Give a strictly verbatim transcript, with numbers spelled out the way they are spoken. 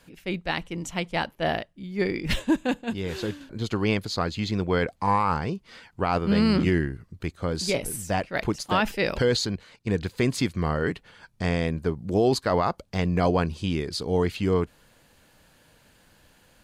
feedback and take out the you. Yeah, so just to re-emphasise, using the word I rather than mm. you, because yes, that correct. puts that I feel. person in a defensive mode and the walls go up and no one hears. Or if you're